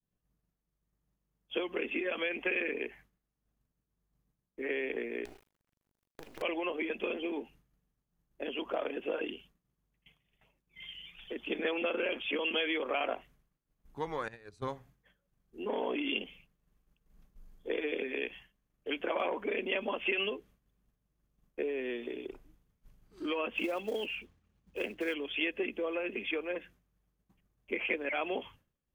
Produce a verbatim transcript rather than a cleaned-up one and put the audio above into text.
sorpresivamente eh, algunos vientos en su en su cabeza y eh, tiene una reacción medio rara. ¿Cómo es eso? No, y eh, el trabajo que veníamos haciendo eh, lo hacíamos entre los siete y todas las decisiones que generamos